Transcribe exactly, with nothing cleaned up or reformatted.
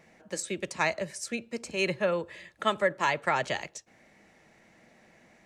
the sweet potato, sweet potato comfort pie project.